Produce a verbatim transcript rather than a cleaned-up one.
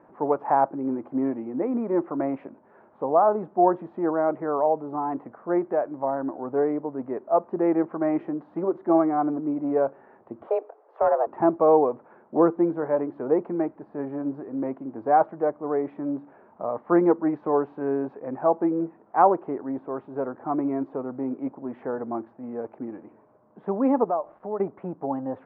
for what's happening in the community, and they need information. So a lot of these boards you see around here are all designed to create that environment where they're able to get up-to-date information, see what's going on in the media, to keep sort of a tempo of where things are heading so they can make decisions in making disaster declarations, uh, freeing up resources, and helping allocate resources that are coming in so they're being equally shared amongst the uh, community. So we have about forty people in this